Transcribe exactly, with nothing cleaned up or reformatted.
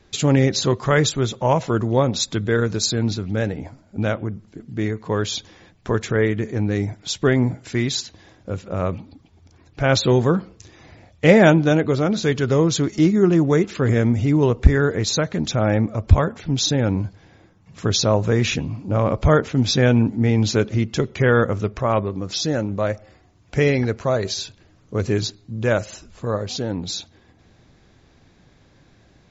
twenty-eight, so Christ was offered once to bear the sins of many. And that would be, of course, portrayed in the spring feast of uh, Passover. And then it goes on to say, to those who eagerly wait for him, he will appear a second time apart from sin for salvation. Now, apart from sin means that he took care of the problem of sin by paying the price with his death for our sins.